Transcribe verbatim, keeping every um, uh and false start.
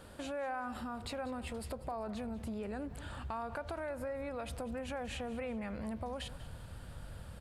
Вчера ночью выступала Дженет Йеллен, которая заявила, что в ближайшее время повышение